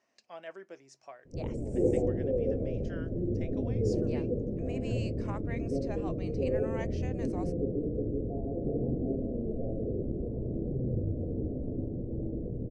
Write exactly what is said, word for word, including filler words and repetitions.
on everybody's part. Yes. I think we're going to be the major takeaways for yeah. me. Maybe cock rings to help maintain an erection is also...